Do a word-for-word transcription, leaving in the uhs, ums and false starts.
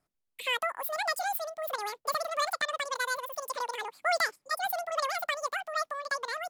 हाँ तो उसमें ना नेचुरल स्विमिंग पूल्स बने हुए हैं, जैसे कि तुम्हें चट्टानों में पानी भर जाता है, उसके नीचे खड़े होकर नहा लो, वो उल्टा है। नेचुरल स्विमिंग पूल बने हुए हैं, ऐसे पानी गिरता है, पूरा एक पॉन्ड टाइप बना है, वो